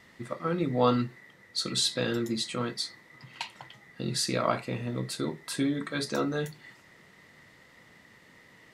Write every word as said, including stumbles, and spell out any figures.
for only one sort of span of these joints. And you see how I K handle two, two goes down there.